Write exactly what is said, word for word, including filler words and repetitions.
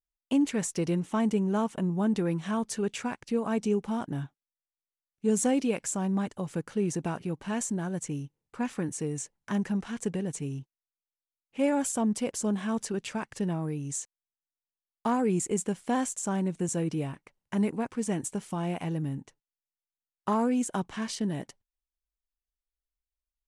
Interested in finding love and wondering how to attract your ideal partner? Your zodiac sign might offer clues about your personality, preferences, and compatibility. Here are some tips on how to attract an Aries. Aries is the first sign of the zodiac, and it represents the fire element. Aries are passionate,